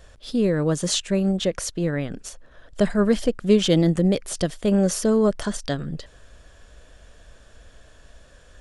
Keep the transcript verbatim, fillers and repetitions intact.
Here was a strange experience, the horrific vision in the midst of things so accustomed.